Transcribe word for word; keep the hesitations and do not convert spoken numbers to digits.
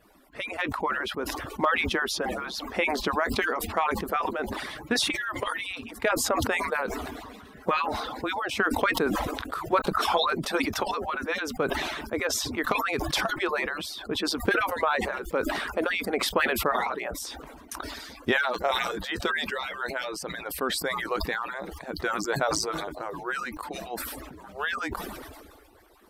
Ping headquarters with Marty Jerson, who's Ping's Director of Product Development. This year, Marty, you've got something that, well, we weren't sure quite to, what to call it until you told it what it is, but I guess you're calling it turbulators, which is a bit over my head, but I know you can explain it for our audience. Yeah, uh, the G thirty driver has, I mean, the first thing you look down at, it does, it has a, a really cool, really cool,